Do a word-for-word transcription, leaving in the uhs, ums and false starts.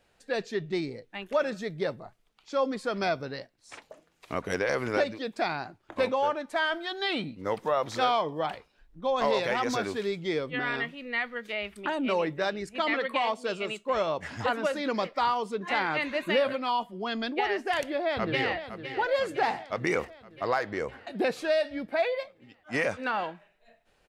that you did. Thank what you. did you give her? Show me some evidence. Okay, the evidence. Take your time. Take okay. all the time you need. No problem, sir. All right. Go ahead. Oh, okay. How yes, much did he give, Your Honor, he never gave me I know anything. he doesn't. He's he coming across as a anything. scrub. I've seen him a thousand times. And, and living off women. Yes. What is that you're handing? A bill. Yes. A bill. What is that? A bill. A light bill. The shed, you paid it? Yeah. No.